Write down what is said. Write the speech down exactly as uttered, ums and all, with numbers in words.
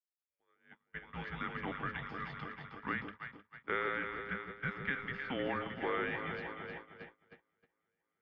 Windows eleven operating system, right? Uh, this, this can be solved by